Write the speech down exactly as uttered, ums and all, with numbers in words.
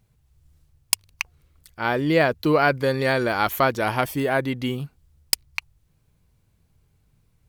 Alia to adelia le afadza hafi aɖiɖi.